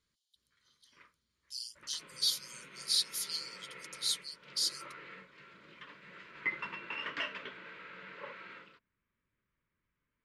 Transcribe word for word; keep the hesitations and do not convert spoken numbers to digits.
Each lease flower is suffused with the sweet scent.